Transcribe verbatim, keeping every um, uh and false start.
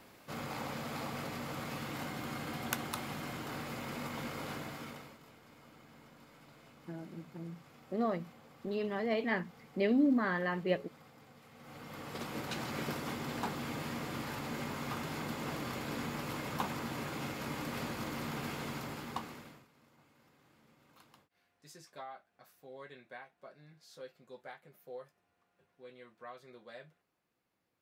Đúng rồi, như em nói đấy là nếu như mà làm việc This has got a forward and back button so it can go back and forth when you're browsing the web.